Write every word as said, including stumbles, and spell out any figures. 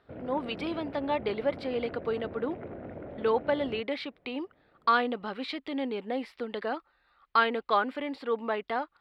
నువ్వు విజయవంతంగా డెలివర్ చేయలేకపోయినప్పుడు లోపల లీడర్షిప్ టీం ఆయన భవిష్యత్తును నిర్ణయిస్తుండగా ఆయన కాన్ఫరెన్స్ రూమ్ బయట